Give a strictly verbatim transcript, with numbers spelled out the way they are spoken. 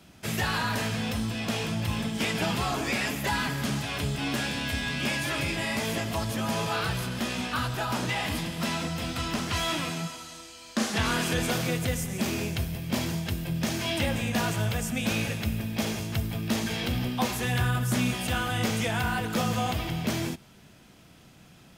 Je to o hviezdach, niečo iné chcem počúvať, a to hneď. Náš zväzok je tesný, delí nás vesmír, obce nám síťa len ďalkovo.